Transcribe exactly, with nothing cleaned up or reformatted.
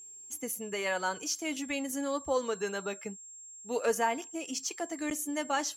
listesinde yer alan iş tecrübenizin olup olmadığına bakın. Bu özellikle işçi kategorisinde baş